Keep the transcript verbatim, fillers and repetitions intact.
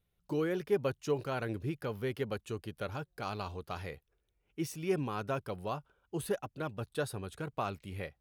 کوئل کے بچوں کا رنگ بھی کوے کے بچوں کی طرح کالا ہوتا ہے، اس لیے مادہ کوا اسے اپنا بچہ سمجھ کر پالتی ہے۔